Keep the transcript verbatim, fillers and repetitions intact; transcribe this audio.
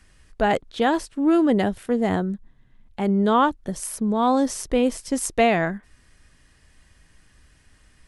but just room enough for them, and not the smallest space to spare.